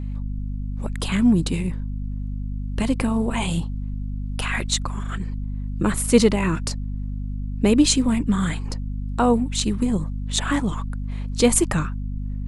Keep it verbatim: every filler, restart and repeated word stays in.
What can we do? Better go away. Carriage gone. Must sit it out. Maybe she won't mind. Oh, she will. Shylock. Jessica.